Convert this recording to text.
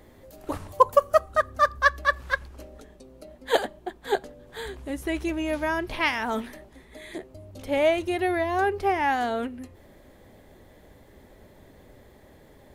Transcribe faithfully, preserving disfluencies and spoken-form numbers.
It's taking me around town. Take it around town.